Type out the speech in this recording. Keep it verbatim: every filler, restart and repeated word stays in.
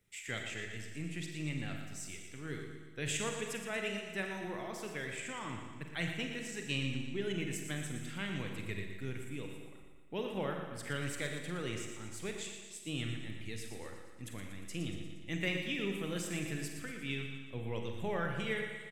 structure is interesting enough to see it through. The short bits of writing in the demo were also very strong, but I think this is a game you really need to spend some time with to get a good feel for. World of Horror is currently scheduled to release on Switch, Steam, and P S four in twenty nineteen. And thank you for listening to this preview of World of Horror here